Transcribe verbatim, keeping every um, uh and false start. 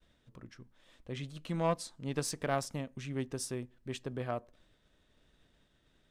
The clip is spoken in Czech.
Doporučuji. Takže díky moc, mějte se krásně, užívejte si, běžte běhat.